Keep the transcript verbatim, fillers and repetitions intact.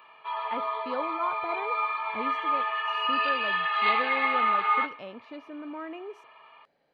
I feel a lot better. I used to get super like jittery and like pretty anxious in the mornings.